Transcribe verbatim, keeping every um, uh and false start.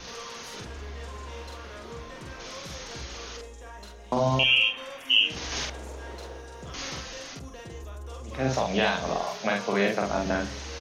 อ๋อมีแค่สองอย่างเหรอไมโครเวฟกับอันนั้น